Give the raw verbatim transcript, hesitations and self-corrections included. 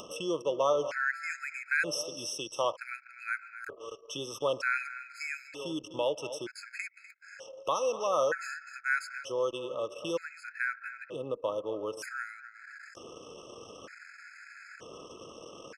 A few of the large events that you see talked about, Jesus went to huge multitudes. By and large, the majority of healings that happened in the Bible were through